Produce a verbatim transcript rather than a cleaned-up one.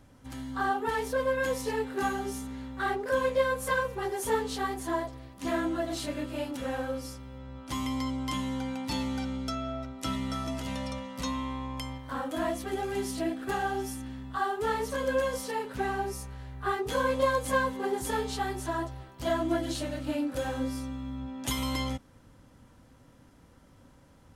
I'll rise when the rooster crows. I'm going down south where the sun shines hot, down where the sugar cane grows. I'll rise when the rooster crows. I'll rise when the rooster crows. I'm going down south where the sun shines hot, down where the sugar cane grows.